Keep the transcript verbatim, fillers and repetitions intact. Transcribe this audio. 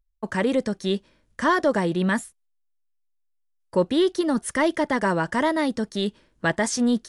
を借りるとき、カードがいります。コピー機の使い方がわからないとき、私に聞